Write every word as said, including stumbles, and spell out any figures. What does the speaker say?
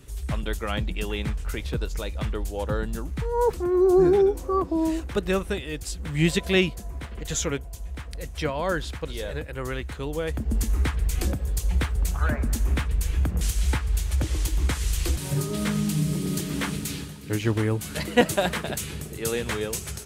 underground alien creature that's like underwater and you're but the other thing, it's musically it just sort of it jars, but it's yeah. in, a, in a really cool way. Great. There's your wheel. The alien wheel.